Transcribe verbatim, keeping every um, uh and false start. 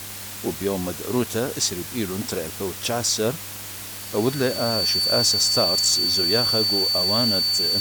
وبيوم روتا اسرب إيلون تريبو تشاسر ودلي شف آسا ستارتس زوياخا جو أوانت